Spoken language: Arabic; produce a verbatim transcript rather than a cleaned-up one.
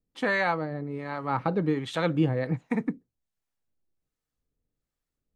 شيء يعني مع حد بيشتغل بيها يعني.